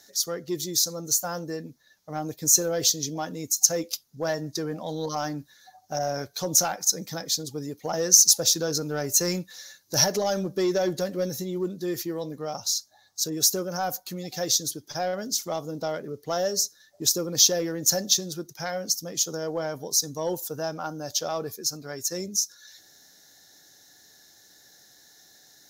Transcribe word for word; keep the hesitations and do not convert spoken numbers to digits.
where it gives you some understanding around the considerations you might need to take when doing online uh, contact and connections with your players, especially those under eighteen. The headline would be, though, don't do anything you wouldn't do if you were on the grass. So you're still going to have communications with parents rather than directly with players. You're still going to share your intentions with the parents to make sure they're aware of what's involved for them and their child if it's under eighteens.